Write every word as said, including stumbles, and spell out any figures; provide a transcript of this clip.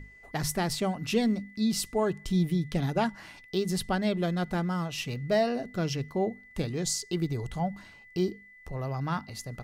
La station Gin eSport T V Canada est disponible notamment chez Bell, Cogeco, TELUS et Vidéotron et pour le moment, et c'est important,